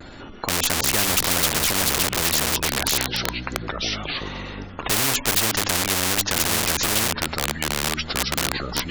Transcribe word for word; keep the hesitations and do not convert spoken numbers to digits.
con los ancianos, con las personas que no podéis ayudarlas. Tenemos presente también en nuestra meditación